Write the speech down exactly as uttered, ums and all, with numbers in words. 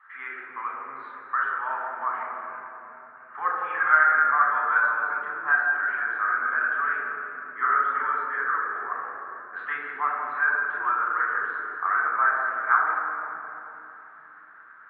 Creating bulletins, first of all from Washington. Fourteen American cargo vessels and two passenger ships are in the Mediterranean, Europe's newest theater of war. The State Department says that two other freighters are in the Black Sea. Now we...